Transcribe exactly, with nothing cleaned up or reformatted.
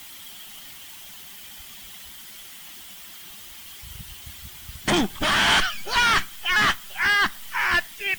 จิต